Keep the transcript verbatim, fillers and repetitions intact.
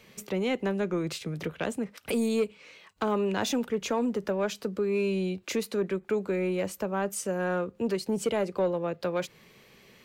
В стране это намного лучше, чем в двух разных. И эм, нашим ключом для того, чтобы чувствовать друг друга и оставаться, ну, то есть не терять голову от того, что